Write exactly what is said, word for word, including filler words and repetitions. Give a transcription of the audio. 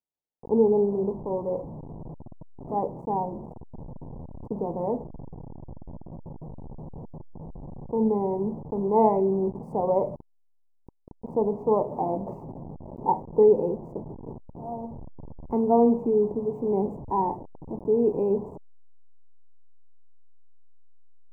and you're going to need to fold it right sides together. And then from there you need to sew it, sew the short edge at three eighths. I'm going to position this at a three eighths